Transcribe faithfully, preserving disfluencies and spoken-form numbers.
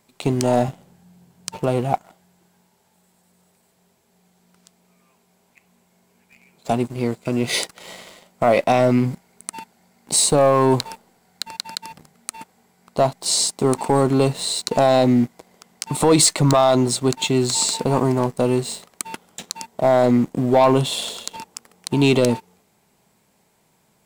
you can uh, play that. Can't even hear it, can you? Alright, um, so that's the record list. Um, voice commands, which is, I don't really know what that is. Um, wallet, you need a